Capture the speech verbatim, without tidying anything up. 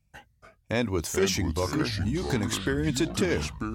And with Fishing Booker, you can experience it too.